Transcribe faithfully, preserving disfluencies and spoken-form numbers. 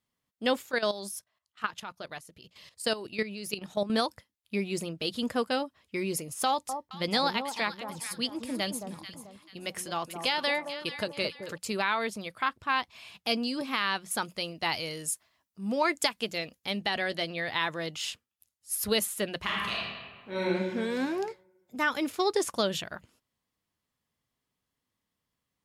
no frills hot chocolate recipe. So you're using whole milk, you're using baking cocoa, you're using salt, oh, vanilla, vanilla extract, extract, and sweetened condensed milk. You mix it all together, you cook it for two hours in your crock pot, and you have something that is more decadent and better than your average Swiss in the packet. Mm-hmm. Now, in full disclosure,